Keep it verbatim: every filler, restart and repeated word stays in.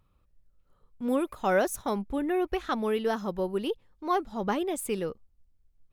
মোৰ খৰচ সম্পূৰ্ণৰূপে সামৰি লোৱা হ'ব বুলি মই ভবাই নাছিলোঁ।